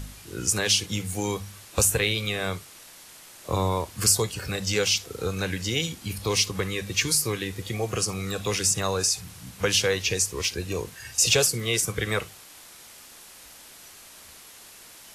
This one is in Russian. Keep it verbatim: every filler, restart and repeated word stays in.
знаешь, и в построение э, высоких надежд на людей, и в то, чтобы они это чувствовали, и таким образом у меня тоже снялась большая часть того, что я делаю. Сейчас у меня есть, например,